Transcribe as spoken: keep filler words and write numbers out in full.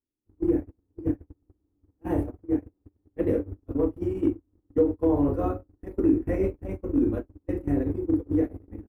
ผู้ใหญ่ผู้ใหญ่ได้ครับผู้ใหญ่แล้วเดี๋ยวสมมติพี่ยกกองแล้วก็ให้คนอื่นให้ให้คนอื่นมาเล่นแทนแล้วก็พี่คุยกับผู้ใหญ่ไหม